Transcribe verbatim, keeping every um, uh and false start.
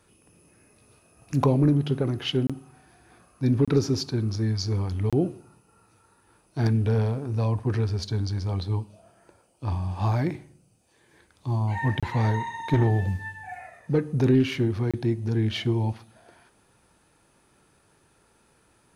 common emitter connection, the input resistance is uh, low and uh, the output resistance is also uh, high, uh, forty-five kilo ohm. But the ratio, if I take the ratio of